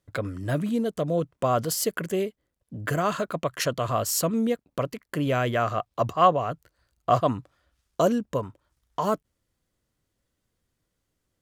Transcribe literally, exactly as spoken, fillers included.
अस्माकं नवीनतमोत्पादस्य कृते ग्राहकपक्षतः सम्यक् प्रतिक्रियायाः अभावात् अहम् अल्पम् आतङ्कितः अस्मि।